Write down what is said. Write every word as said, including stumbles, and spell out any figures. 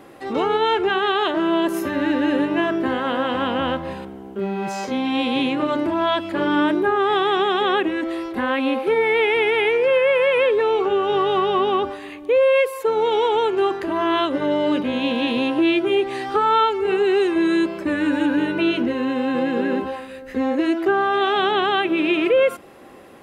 我が姿牛を高鳴る太平洋、磯の香りに育みぬ深い